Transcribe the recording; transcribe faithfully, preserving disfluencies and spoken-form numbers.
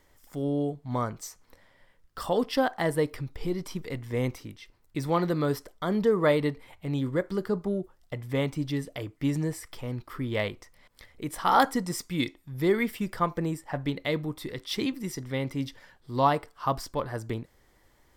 Four months. Culture as a competitive advantage is one of the most underrated and irreplicable advantages a business can create. It's hard to dispute. Very few companies have been able to achieve this advantage like HubSpot has been.